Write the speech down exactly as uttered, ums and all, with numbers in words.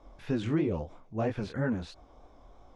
Life is real. Life is earnest.